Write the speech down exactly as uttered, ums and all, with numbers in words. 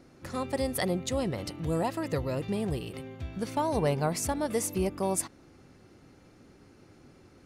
confidence and enjoyment wherever the road may lead. The following are some of this vehicle's